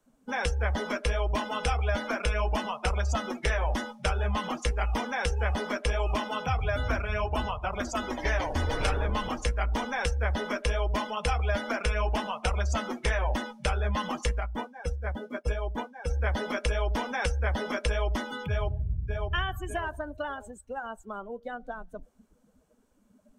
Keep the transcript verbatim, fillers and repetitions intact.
Este jugueteo, vamos a darle perreo, vamos a darle sandungueo. Dale mamacita con este jugueteo, vamos a darle perreo, vamos a darle sandungueo. Dale mamacita con este jugueteo, vamos a darle perreo, vamos a darle sandungueo. Dale mamacita con este jugueteo, con este jugueteo, con este jugueteo, deo, deo. Asses, ass and classes, class man, who can talk to